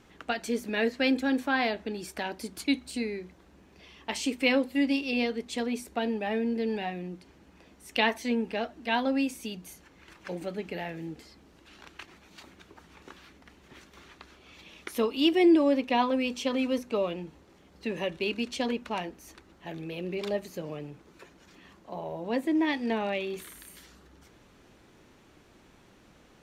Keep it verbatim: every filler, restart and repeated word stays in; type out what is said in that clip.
but his mouth went on fire when he started to chew. As she fell through the air, the chili spun round and round, scattering ga Galloway seeds over the ground. So even though the Galloway chili was gone, through her baby chili plants, her memory lives on. Oh, wasn't that nice?